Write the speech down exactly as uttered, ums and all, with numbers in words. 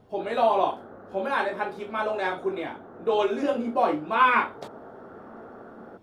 ผมไม่รอหรอกผมไม่อ่านในพันทิปมาโรงแรมคุณเนี่ยโดนเรื่องนี้บ่อยมาก